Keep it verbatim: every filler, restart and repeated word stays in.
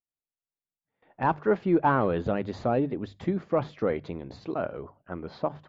After a few hours, I decided it was too frustrating and slow, and the software